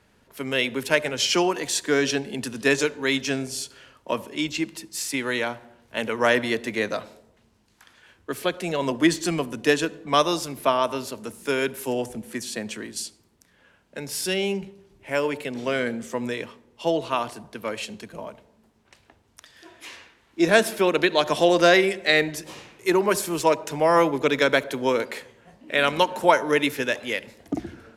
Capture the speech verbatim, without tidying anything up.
For me, we've taken a short excursion into the desert regions of Egypt, Syria, and Arabia together, reflecting on the wisdom of the desert mothers and fathers of the third, fourth, and fifth centuries, and seeing how we can learn from their wholehearted devotion to God. It has felt a bit like a holiday, and it almost feels like tomorrow we've got to go back to work, and I'm not quite ready for that yet.